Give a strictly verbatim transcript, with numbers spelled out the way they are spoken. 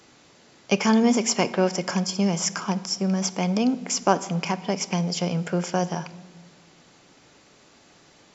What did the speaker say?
Economists expect growth to continue as consumer spending, exports and capital expenditure improve further.